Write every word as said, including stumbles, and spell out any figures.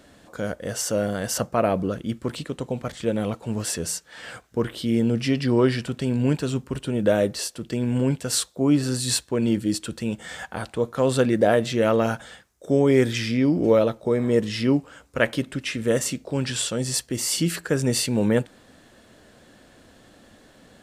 essa, essa parábola. E por que que eu tô compartilhando ela com vocês? Porque no dia de hoje tu tem muitas oportunidades, tu tem muitas coisas disponíveis, tu tem a tua causalidade, ela coergiu ou ela coemergiu para que tu tivesse condições específicas nesse momento